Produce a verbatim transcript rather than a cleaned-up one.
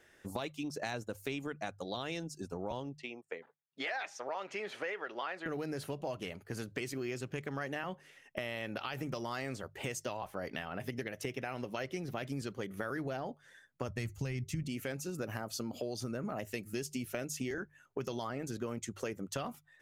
Vikings as the favorite at the Lions is the wrong team favorite. Yes, the wrong team's favorite. Lions are going to win this football game because it basically is a pick 'em right now. And I think the Lions are pissed off right now. And I think they're going to take it out on the Vikings. Vikings have played very well, but they've played two defenses that have some holes in them. And I think this defense here with the Lions is going to play them tough.